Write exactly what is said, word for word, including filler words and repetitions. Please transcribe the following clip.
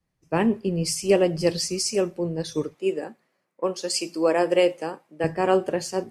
Van inicia l'exercici al punt de sortida, on se situarà dreta de cara al traçat